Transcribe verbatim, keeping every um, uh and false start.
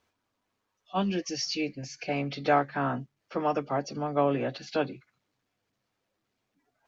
Hundreds of students came to Darkhan from other parts of Mongolia to study.